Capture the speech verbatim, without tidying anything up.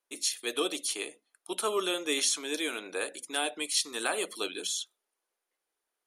ve Dodik'i bu tavırlarını değiştirmeleri yönünde ikna etmek için neler yapılabilir?